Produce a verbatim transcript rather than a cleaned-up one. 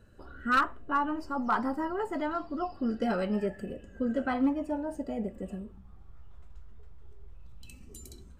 হাত পা মানে সব বাঁধা থাকবে, সেটা আমার পুরো খুলতে হবে নিজের থেকে। খুলতে পারি নাকি চলো সেটাই দেখতে থাকো।